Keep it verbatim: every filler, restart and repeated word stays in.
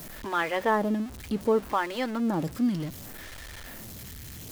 മഴ കാരണം ഇപ്പോൾ പണിയൊന്നും നടക്കുന്നില്ല.